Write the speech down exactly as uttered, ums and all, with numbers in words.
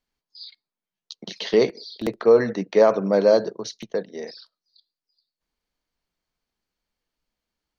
Il crée l'école des gardes-malades hospitalières.